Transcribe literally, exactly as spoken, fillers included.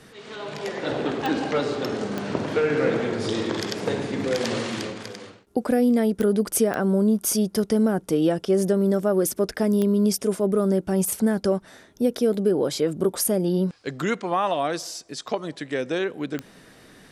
Ukraina i produkcja amunicji to tematy, jakie zdominowały spotkanie ministrów obrony państw NATO, jakie odbyło się w Brukseli.